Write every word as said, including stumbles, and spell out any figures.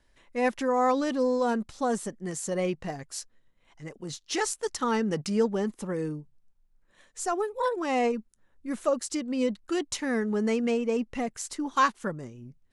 after our little unpleasantness at Apex, and it was just the time the deal went through. So in one way, your folks did me a good turn when they made Apex too hot for me.